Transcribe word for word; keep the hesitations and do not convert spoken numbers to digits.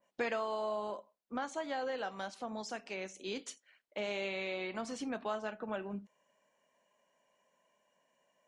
Pero más allá de la más famosa que es It, eh, no sé si me puedas dar como algún